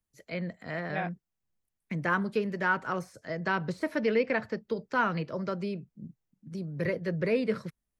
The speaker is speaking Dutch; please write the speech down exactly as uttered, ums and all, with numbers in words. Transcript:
En, uh, ja. en daar moet je inderdaad, als, uh, daar beseffen die leerkrachten totaal niet. Omdat die, die bre- dat brede gevoel